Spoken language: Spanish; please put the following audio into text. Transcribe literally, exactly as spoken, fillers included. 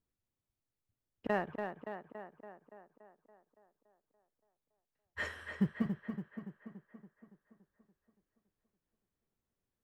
Claro, claro, claro, claro, claro, claro, claro, claro, claro.